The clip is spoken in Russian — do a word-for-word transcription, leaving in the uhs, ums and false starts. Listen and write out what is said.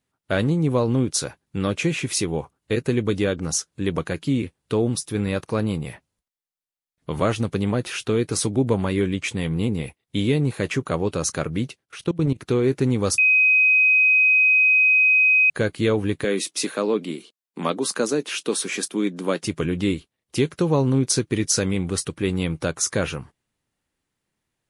Они не волнуются, но чаще всего это либо диагноз, либо какие-то умственные отклонения. Важно понимать, что это сугубо мое личное мнение, и я не хочу кого-то оскорбить, чтобы никто это не воспринял. Как я увлекаюсь психологией, могу сказать, что существует два типа людей: те, кто волнуется перед самим выступлением, так скажем.